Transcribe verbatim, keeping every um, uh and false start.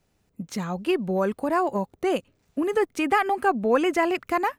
ᱡᱟᱣᱜᱮ ᱵᱚᱞ ᱠᱚᱨᱟᱣ ᱚᱠᱛᱮ ᱩᱱᱤ ᱫᱚ ᱪᱮᱫᱟᱜ ᱱᱚᱝᱠᱟ ᱵᱚᱞᱼᱮ ᱡᱟᱞᱮᱫ ᱠᱟᱱᱟ ?